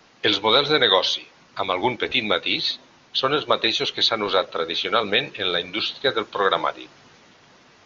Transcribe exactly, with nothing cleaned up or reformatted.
Els models de negoci, amb algun petit matís, són els mateixos que s'han usat tradicionalment en la indústria del programari.